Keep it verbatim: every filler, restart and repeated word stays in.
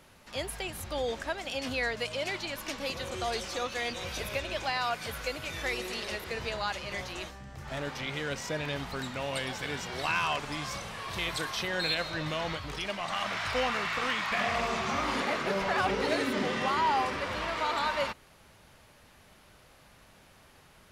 In-state school, coming in here, the energy is contagious with all these children. It's going to get loud, it's going to get crazy, and it's going to be a lot of energy. Energy here, a synonym for noise. It is loud. These kids are cheering at every moment. Medina Muhammad, corner three, bang! And the crowd goes wild. Medina Muhammad